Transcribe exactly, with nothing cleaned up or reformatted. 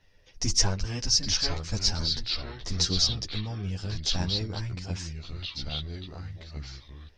Die Zahnräder sind schräg verzahnt, denn so sind immer mehrere Zähne im Eingriff.